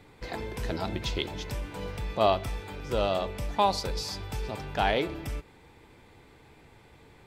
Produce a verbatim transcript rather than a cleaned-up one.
can, cannot be changed. But the process, the guide,